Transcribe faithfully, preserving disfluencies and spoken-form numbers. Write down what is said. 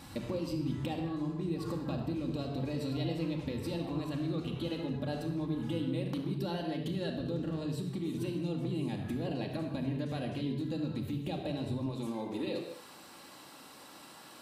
Puedes indicarnos, no olvides compartirlo en todas tus redes sociales, en especial con ese amigo que quiere comprarse un móvil gamer. Te invito a darle clic al botón rojo de suscribirse y no olviden activar la campanita para que YouTube te notifique apenas subamos un nuevo video.